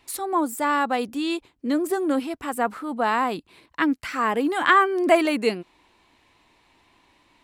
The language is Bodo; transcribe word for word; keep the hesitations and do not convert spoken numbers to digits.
समाव जा बायदि नों जोंनो हेफाजाब होबाय, आं थारैनो आन्दायलायदों!